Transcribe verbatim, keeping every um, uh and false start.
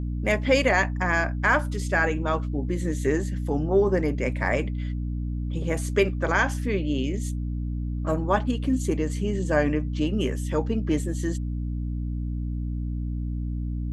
Now, Peter, uh, after starting multiple businesses for more than a decade, he has spent the last few years on what he considers his zone of genius, helping businesses